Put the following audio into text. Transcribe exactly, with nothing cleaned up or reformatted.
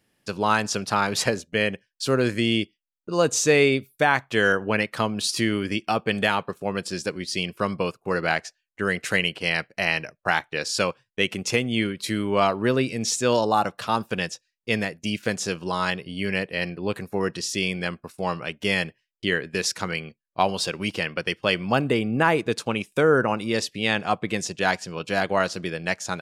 line sometimes has been sort of the, let's say, factor when it comes to the up and down performances that we've seen from both quarterbacks during training camp and practice. So they continue to uh, really instill a lot of confidence in that defensive line unit, and looking forward to seeing them perform again here this coming, almost at weekend, but they play Monday night, the twenty-third on E S P N up against the Jacksonville Jaguars. That'll be the next time